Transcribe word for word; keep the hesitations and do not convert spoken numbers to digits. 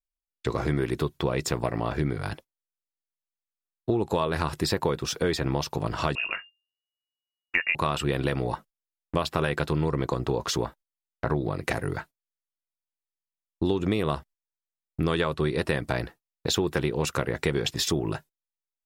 joka hymyili tuttua itsevarmaa hymyään. Ulkoa lehahti sekoitus öisen Moskovan hajua, kaasujen lemua, vastaleikatun nurmikon tuoksua ja ruuan käryä. Ludmila nojautui eteenpäin ja suuteli Oskaria kevyesti suulle.